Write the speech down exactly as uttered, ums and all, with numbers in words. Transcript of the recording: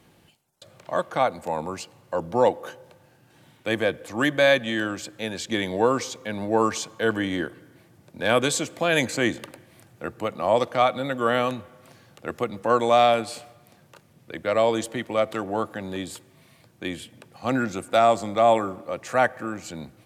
Our cotton farmers are broke. They've had three bad years, and it's getting worse and worse every year. Now this is planting season. They're putting all the cotton in the ground. They're putting fertilizer. They've got all these people out there working these, these hundreds of thousand dollar uh, tractors and